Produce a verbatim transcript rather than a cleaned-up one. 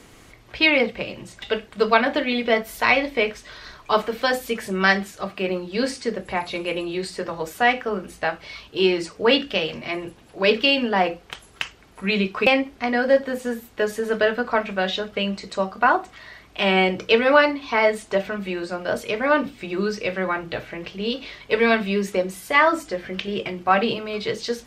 period pains. But the one of the really bad side effects of the first six months of getting used to the patch and getting used to the whole cycle and stuff is weight gain, and weight gain like really quick. And I know that this is this is a bit of a controversial thing to talk about, and everyone has different views on this. Everyone views everyone differently, everyone views themselves differently, and body image is just